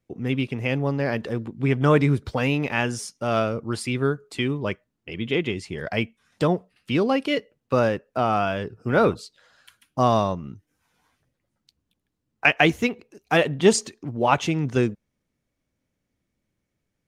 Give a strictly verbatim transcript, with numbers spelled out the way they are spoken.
maybe you can hand one there. I, I, we have no idea who's playing as a receiver too. Like maybe J J's here. I don't feel like it, but uh, who knows? Um, I, I think I just watching the